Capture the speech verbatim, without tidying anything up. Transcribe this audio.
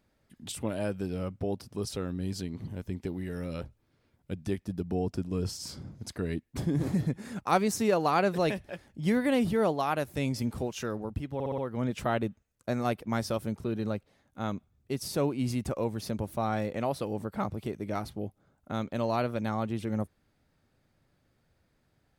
Just want to add that uh, bulleted lists are amazing. I think that we are uh, addicted to bulleted lists. It's great. Obviously, a lot of like you're gonna hear a lot of things in culture where people are going to try to, and like myself included, like um, it's so easy to oversimplify and also overcomplicate the gospel. Um, and a lot of analogies are gonna